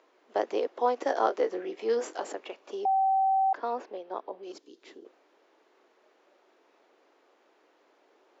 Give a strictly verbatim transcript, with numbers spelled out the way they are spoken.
but they pointed out that the reviews are subjective. Accounts may not always be true.